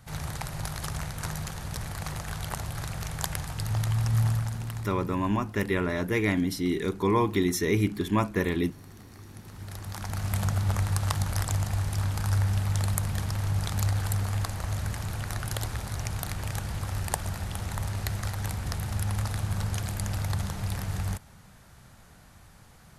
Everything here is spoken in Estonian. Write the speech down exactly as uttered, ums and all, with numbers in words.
Tavad oma materjale ja tegemisi ökoloogilise ehitusmaterjali